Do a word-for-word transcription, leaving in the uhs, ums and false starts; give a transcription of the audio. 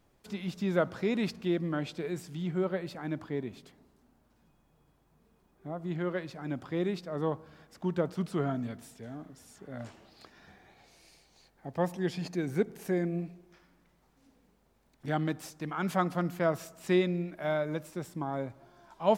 die ich dieser Predigt geben möchte, ist, wie höre ich eine Predigt? Ja, wie höre ich eine Predigt? Also ist gut dazu zu hören jetzt. Ja. Das, äh, Apostelgeschichte siebzehn, wir haben mit dem Anfang von Vers zehn äh, letztes Mal aufgehört.